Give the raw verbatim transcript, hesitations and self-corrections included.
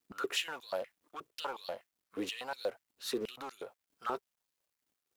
दक्षिण गोंय, उत्तर गोंय, विजयनगर, सिंधुदुर्ग, नागपूर